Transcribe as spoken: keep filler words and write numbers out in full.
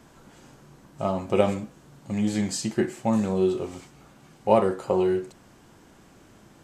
Um, but I'm I'm using secret formulas of watercolor